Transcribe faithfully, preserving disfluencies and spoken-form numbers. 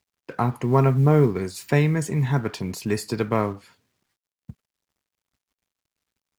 After one of Moeller's famous inhabitants listed above.